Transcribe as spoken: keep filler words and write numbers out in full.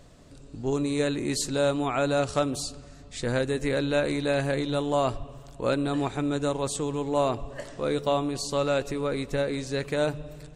بني الإسلام على خمس: شهادة أن لا إله إلا الله وأن محمدًا رسول الله، وإقام الصلاة وإيتاء الزكاة،